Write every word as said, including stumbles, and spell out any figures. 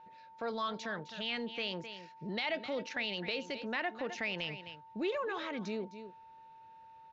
for long-term, canned things, medical training, basic medical training. We don't know how to do